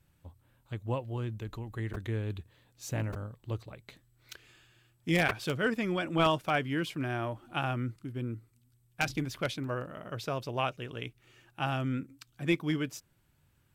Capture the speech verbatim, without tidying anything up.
Like, what would the greater good center look like? Yeah. So if everything went well five years from now, um, we've been asking this question of our, ourselves a lot lately. Um, I think we would